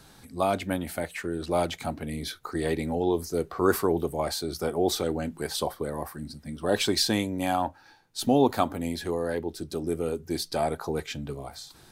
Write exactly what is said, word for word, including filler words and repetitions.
Large manufacturers, large companies creating all of the peripheral devices that also went with software offerings and things. We're actually seeing now smaller companies who are able to deliver this data collection device.